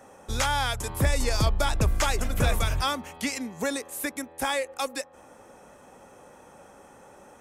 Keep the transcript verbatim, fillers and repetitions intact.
Live to tell you about the fight. Plus, I'm getting really sick and tired of the